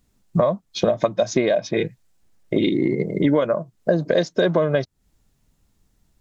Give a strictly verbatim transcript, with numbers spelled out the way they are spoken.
¿no? Es una fantasía, sí. Y, y bueno, es, es, es una